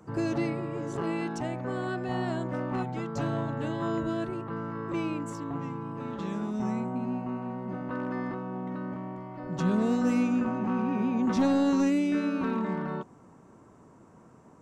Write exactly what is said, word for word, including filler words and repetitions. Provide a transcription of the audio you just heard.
Could easily take my man, but you don't know what he means to me, Jolene. Jolene, Jolene.